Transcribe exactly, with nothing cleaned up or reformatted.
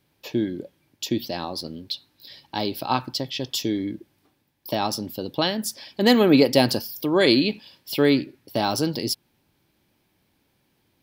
to two thousand. A for architecture, two thousand for the plants. And then when we get down to three, three thousand is